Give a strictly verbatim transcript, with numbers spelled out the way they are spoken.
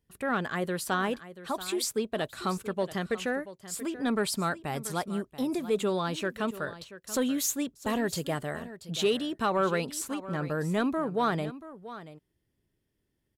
on either side helps you sleep at a comfortable temperature, Sleep Number smart beds let you individualize your comfort, so you sleep better together. J D Power ranks Sleep Number number one in